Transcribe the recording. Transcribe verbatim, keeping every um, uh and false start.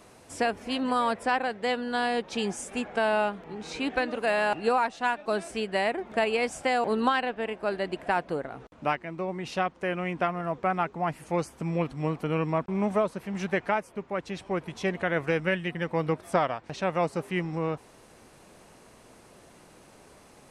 Să fim o țară demnă, cinstită și pentru că eu așa consider că este un mare pericol de dictatură. Dacă în două mii șapte noi intrăm în Uniunea Europeană, acum ar fi fost mult, mult în urmă. Nu vreau să fim judecați după acești politicieni care vremelnic ne conduc țara. Așa vreau să fim